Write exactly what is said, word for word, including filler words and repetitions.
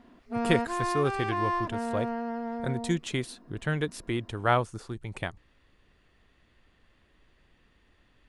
A kick facilitated Waputa's flight, and the two chiefs returned at speed to rouse the sleeping camp.